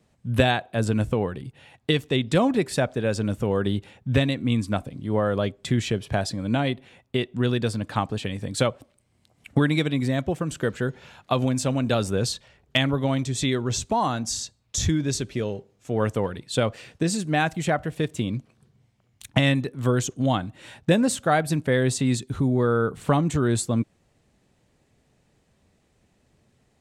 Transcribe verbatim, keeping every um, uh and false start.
that as an authority. If they don't accept it as an authority, then it means nothing. You are like two ships passing in the night. It really doesn't accomplish anything. So we're going to give an example from Scripture of when someone does this, and we're going to see a response to this appeal for authority. So this is Matthew chapter fifteen. And verse one. Then the scribes and Pharisees who were from Jerusalem